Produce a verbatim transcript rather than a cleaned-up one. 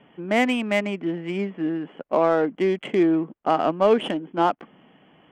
many, many diseases are due to uh, emotions, not